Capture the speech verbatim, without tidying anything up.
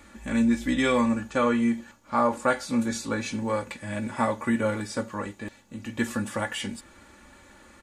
and in this video I'm going to tell you how fractional distillation work and how crude oil is separated into different fractions.